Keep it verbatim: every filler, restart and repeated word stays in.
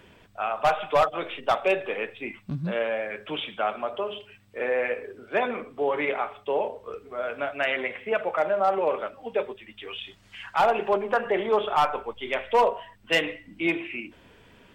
βάσει του άρθρου εξήντα πέντε έτσι, mm-hmm. ε, του Συντάγματος, ε, δεν μπορεί αυτό ε, να, να ελεγχθεί από κανένα άλλο όργανο, ούτε από τη δικαιοσύνη. Άρα λοιπόν ήταν τελείως άτομο και γι' αυτό δεν ήρθε